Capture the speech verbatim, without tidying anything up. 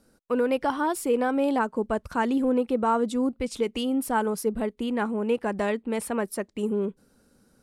उन्होंने कहा, सेना में लाखों पद खाली होने के बावजूद पिछले तीन सालों से भर्ती न होने का दर्द मैं समझ सकती हूँ।